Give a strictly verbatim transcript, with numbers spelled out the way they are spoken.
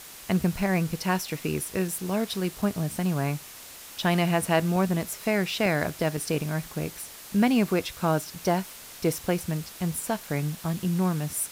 and comparing catastrophes is largely pointless anyway. China has had more than its fair share of devastating earthquakes, many of which caused death, displacement, and suffering on enormous